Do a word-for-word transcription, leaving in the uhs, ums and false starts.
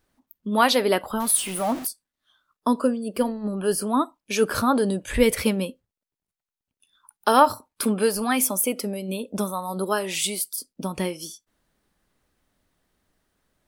Moi, j'avais la croyance suivante. En communiquant mon besoin, je crains de ne plus être aimée. Or, ton besoin est censé te mener dans un endroit juste dans ta vie.